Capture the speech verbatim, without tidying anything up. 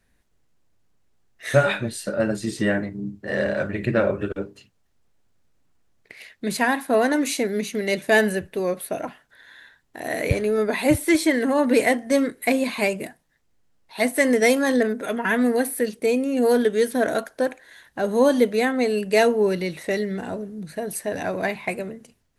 لا بس لذيذ يعني آه، قبل كده او دلوقتي. مش عارفة، وانا مش مش من الفانز بتوعه بصراحة. آه، يعني ما بحسش ان هو بيقدم اي حاجة. بحس ان دايما لما بيبقى معاه ممثل تاني هو اللي بيظهر اكتر، او هو اللي بيعمل جو للفيلم او المسلسل او اي حاجة من دي.